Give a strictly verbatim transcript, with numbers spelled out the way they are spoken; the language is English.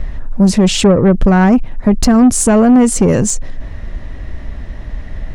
was her short reply, her tone sullen as his.